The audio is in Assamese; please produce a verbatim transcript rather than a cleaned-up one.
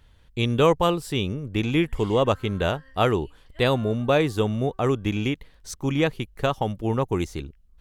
ইন্দৰপাল সিং দিল্লীৰ থলুৱা বাসিন্দা আৰু তেওঁ মুম্বাই, জম্মু আৰু দিল্লীত স্কুলীয়া শিক্ষা সম্পূৰ্ণ কৰিছিল।